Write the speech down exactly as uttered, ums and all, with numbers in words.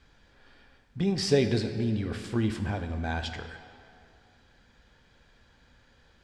Being saved doesn't mean you are free from having a master.